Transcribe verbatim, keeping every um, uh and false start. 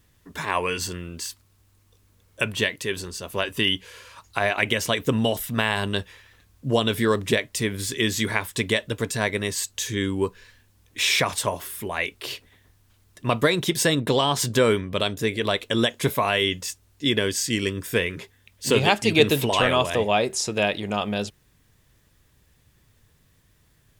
powers and objectives and stuff. Like the, I, I guess like the Mothman, one of your objectives is you have to get the protagonist to shut off, like, my brain keeps saying glass dome, but I'm thinking like electrified, you know, ceiling thing. So you have to you get them to turn away. off the lights so that you're not mesmerized.